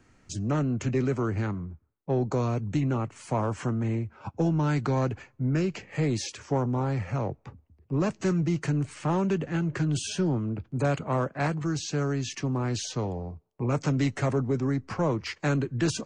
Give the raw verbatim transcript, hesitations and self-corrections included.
none to deliver him. O God, be not far from me. O my God, make haste for my help. Let them be confounded and consumed that are adversaries to my soul. Let them be covered with reproach and dishonor.